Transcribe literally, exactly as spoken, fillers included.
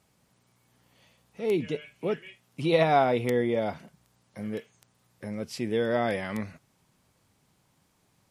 Hey, di- what? Yeah, I hear ya. And the, and let's see, there I am.